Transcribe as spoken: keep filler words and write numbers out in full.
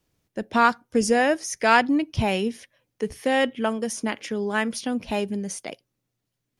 The park preserves Gardiner Cave, the third longest natural limestone cave in the state.